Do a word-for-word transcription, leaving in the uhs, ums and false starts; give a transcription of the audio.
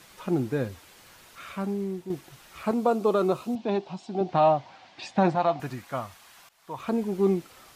타는데 한국 한반도라는 한 배에 탔으면 다 비슷한 사람들이니까 또 한국은